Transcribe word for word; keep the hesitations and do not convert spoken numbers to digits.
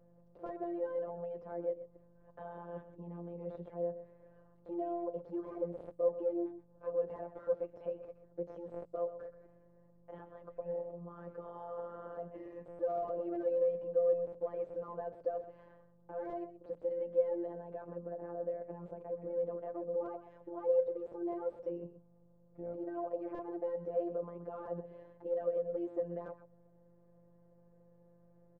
Finally, I know me a target. Uh, you know, maybe I should try to... You know, if you hadn't spoken, I would have had a perfect take, but you spoke. And I'm like, oh my god. So, even though you know you can go in this place and all that stuff, I just did it again, and I got my butt out of there, and I was like, I really don't ever... Why? Why do you have to be so nasty? Yeah. You know, you're having a bad day, but my god, you know, at least in that...